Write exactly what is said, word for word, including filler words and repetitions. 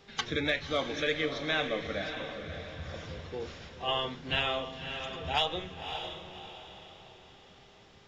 to the next level. So they gave us mad love for that. Okay, cool. Um, now, the album.